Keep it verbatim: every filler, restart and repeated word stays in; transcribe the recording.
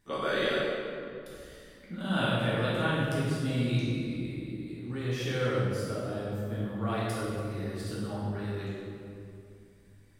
Got there yet? No, okay, well, it kind of gives me reassurance that I've been right over the years to not really